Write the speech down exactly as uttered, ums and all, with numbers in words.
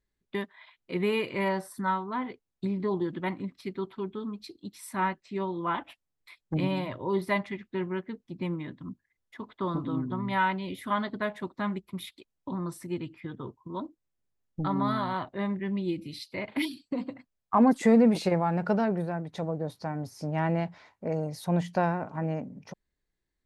E, ve e, sınavlar ilde oluyordu. Ben ilçede oturduğum için iki saat yol var. Hı hı. E, o yüzden çocukları bırakıp gidemiyordum. Çok dondurdum. Hmm. Yani şu ana kadar çoktan bitmiş olması gerekiyordu okulun. Hmm. Ama ömrümü yedi işte. Ama şöyle bir şey var, ne kadar güzel bir çaba göstermişsin. Yani e, sonuçta hani